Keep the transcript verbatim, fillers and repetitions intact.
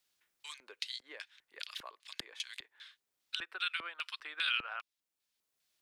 Under tio i alla fall på en T tjugo. Lite det du var inne på tidigare det här.